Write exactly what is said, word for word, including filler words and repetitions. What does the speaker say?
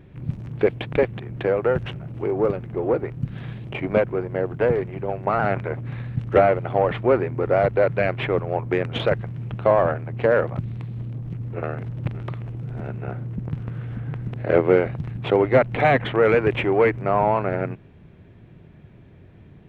fifty fifty and tell Dirksen we're willing to go with him. But you met with him every day and you don't mind uh, driving the horse with him, but I, I damn sure don't want to be in the second car in the caravan. All right. And uh, have, uh, so we got tax really that you're waiting on, and